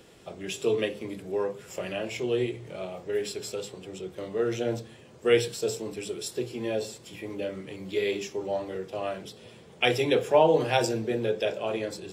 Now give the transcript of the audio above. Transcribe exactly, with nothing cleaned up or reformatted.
Uh, we're still making it work financially, uh, very successful in terms of conversions, very successful in terms of stickiness, keeping them engaged for longer times. I think the problem hasn't been that that audience is